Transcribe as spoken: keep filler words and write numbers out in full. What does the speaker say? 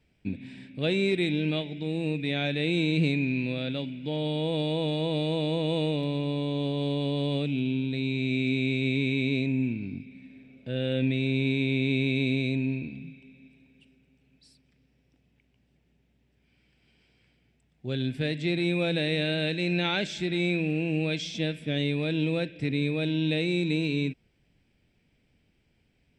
غير المغضوب عليهم ولا الضالين آمين. والفجر وليال عشر والشفع والوتر والليل